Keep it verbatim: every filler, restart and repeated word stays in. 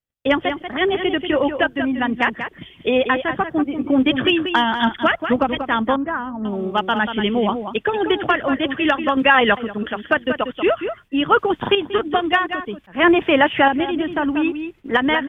Et en fait, rien n'est fait depuis octobre deux mille vingt-quatre. Et à chaque fois qu'on dé qu'on détruit un, un squat, donc en fait c'est un banga, hein, on va pas mâcher les mots, hein. Et quand on détruit, on détruit leur banga et leur, donc leur squat de torture, ils reconstruisent d'autres bangas à côté. Rien n'est fait. Là, je suis à la mairie de Saint-Louis. La maire